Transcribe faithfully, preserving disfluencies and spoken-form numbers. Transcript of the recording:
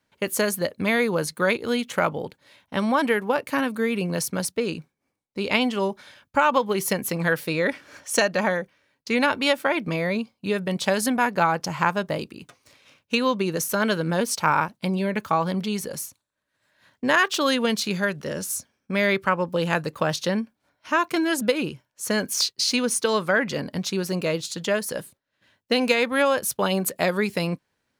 it says that Mary was greatly troubled and wondered what kind of greeting this must be. The angel, probably sensing her fear, said to her, "Do not be afraid, Mary. You have been chosen by God to have a baby. He will be the Son of the Most High, and you are to call him Jesus." Naturally, when she heard this, Mary probably had the question, "How can this be?" since she was still a virgin and she was engaged to Joseph. Then Gabriel explains everything.